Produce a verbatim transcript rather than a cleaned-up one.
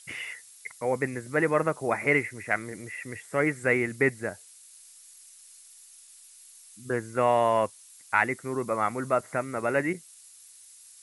هو بالنسبه لي برضك هو حرش، مش عم مش مش سايز زي البيتزا. بالظبط. عليك نور، يبقى معمول بقى بسمنه بلدي.